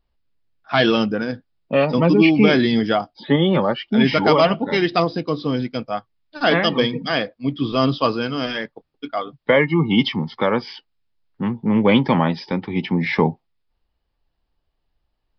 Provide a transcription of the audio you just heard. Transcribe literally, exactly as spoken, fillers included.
Highlander, né? É, São mas tudo acho que... velhinho já. Sim, eu acho que eles enjoa, acabaram porque cara. Eles estavam sem condições de cantar. É, é também. Não... É, muitos anos fazendo é complicado. Perde o ritmo, os caras não, não aguentam mais tanto ritmo de show.